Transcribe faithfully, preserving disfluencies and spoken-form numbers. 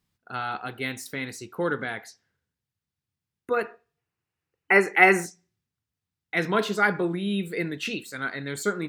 uh, against fantasy quarterbacks. But as as as much as I believe in the Chiefs, and, I, and there's certainly